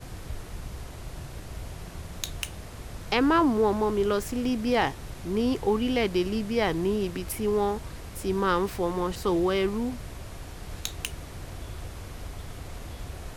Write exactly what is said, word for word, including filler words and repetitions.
Ẹ má mú ọmọ mi lọ sí Libya ní orílẹ̀-èdè Libya ní ibi tí wọ́n ti máa ń fọmọ ṣòwò ẹrú.